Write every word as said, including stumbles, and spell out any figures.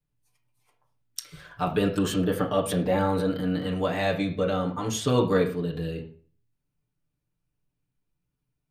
I've been through some different ups and downs and and and what have you, but, um, I'm so grateful today.